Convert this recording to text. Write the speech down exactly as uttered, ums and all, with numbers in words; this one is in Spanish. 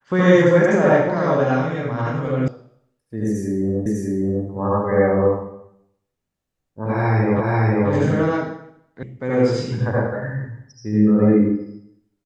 Fue, fue esta la época de la de mi hermano, pero Sí, sí, sí, sí, no me acuerdo. Ay, ay, eso no. era, pero sí. Sí, no, y